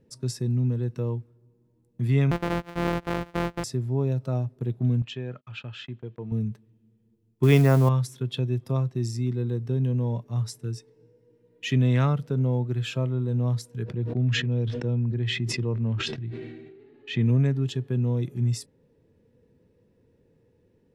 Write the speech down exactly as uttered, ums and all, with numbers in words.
să numele Tău. Vie să voia Ta, precum în cer, așa și pe pământ. Pâinea noastră, cea de toate zilele, dă-ne-o nouă astăzi și ne iartă nouă greșalele noastre, precum și noi iertăm greșiților noștri. Și nu ne duce pe noi în ispită,